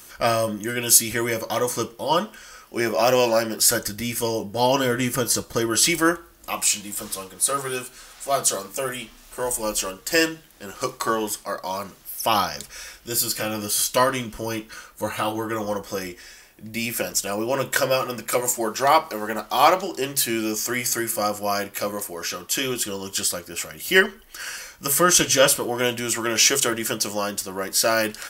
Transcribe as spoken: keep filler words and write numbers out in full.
Um, you're going to see here we have auto flip on. We have auto alignment set to default. Ball in air defense to play receiver. Option defense on conservative. Flats are on thirty. Curl flats are on ten. And hook curls are on five. This is kind of the starting point for how we're going to want to play defense. Now we want to come out in the cover four drop, and we're going to audible into the three three five wide cover four show two. It's going to look just like this right here. The first adjustment we're going to do is we're going to shift our defensive line to the right side.